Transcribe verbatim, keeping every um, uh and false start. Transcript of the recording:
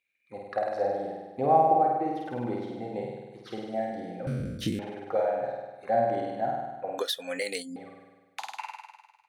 ne Tanzania newankubadde ekitundu ekinene ekyennyanja eno kiri mu Uganda era ng'erina omugaso munene nnyo.